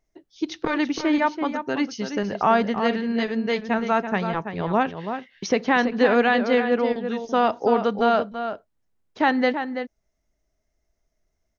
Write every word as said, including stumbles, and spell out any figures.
Hiç böyle bir şey yapmadıkları için işte hani ailelerinin evindeyken zaten yapmıyorlar. İşte kendi öğrenci evleri olduysa orada da kendileri